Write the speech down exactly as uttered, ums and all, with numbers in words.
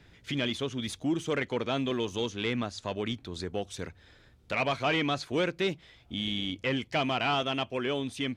Finalizó su discurso recordando los dos lemas favoritos de Boxer: trabajaré más fuerte y el camarada Napoleón cien